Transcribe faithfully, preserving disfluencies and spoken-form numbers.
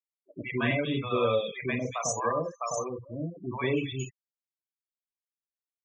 o Remember, Remember Star Wars, Star Wars um, o dois